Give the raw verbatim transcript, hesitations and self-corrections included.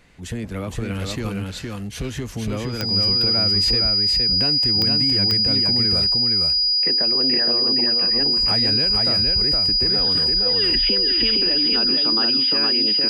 Y Trabajo de la Nación, socio fundador de la consultora A B C. Dante, buen día, ¿qué tal? ¿Cómo le va? ¿Cómo le va? ¿Qué tal? Buen día, ¿cómo está? ¿Bien? ¿Hay alerta, ¿Hay alerta por este tema o no? Sí, siempre, siempre hay una luz amarilla y en este